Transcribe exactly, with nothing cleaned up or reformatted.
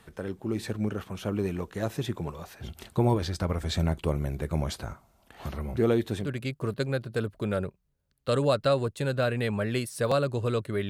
Apretar el culo y ser muy responsable de lo que haces y cómo lo haces. ¿Cómo ves esta profesión actualmente? ¿Cómo está, Juan Ramón? Yo la he visto siempre. కృతజ్ఞత తెలుపుకున్నాను. తరువాత వచ్చిన దారినే మళ్లీ శవాల గుహలోకి వెళ్ళి